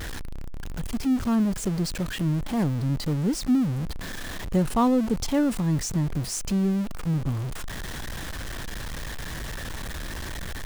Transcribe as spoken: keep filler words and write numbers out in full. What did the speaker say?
A fitting climax of destruction withheld until this moment, there followed the terrifying snap of steel from above.